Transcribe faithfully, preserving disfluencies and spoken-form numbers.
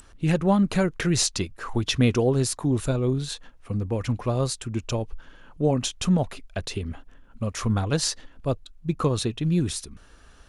He had one characteristic which made all his schoolfellows, from the bottom class to the top, want to mock at him, not from malice, but because it amused them.